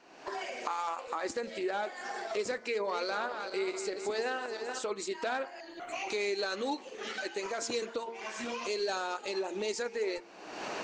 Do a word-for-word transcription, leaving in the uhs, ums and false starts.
a, a esta entidad, esa que ojalá eh, se pueda solicitar que la N U C tenga asiento en, la, en las mesas de